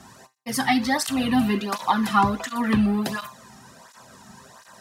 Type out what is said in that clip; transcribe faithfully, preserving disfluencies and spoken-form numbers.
Okay, so I just made a video on how to remove your